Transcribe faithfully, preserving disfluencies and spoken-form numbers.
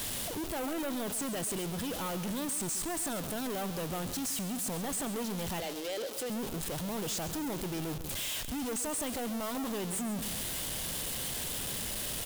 Outaouais Laurentides a célébré en grain ses soixante ans lors d'un banquet suivi de son assemblée générale annuelle tenue au Fermont-le-Château Montebello. Plus de cent cinquante membres dignes